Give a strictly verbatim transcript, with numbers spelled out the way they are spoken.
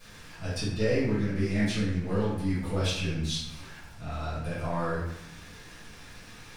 Uh, today we're going to be answering worldview questions uh, that are